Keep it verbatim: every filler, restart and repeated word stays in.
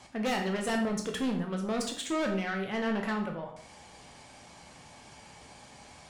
Again, the resemblance between them was most extraordinary and unaccountable.